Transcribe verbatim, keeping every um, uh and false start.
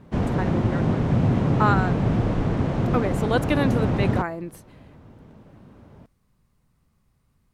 It's kind of a weird one. Um, okay, so let's get into the big kinds.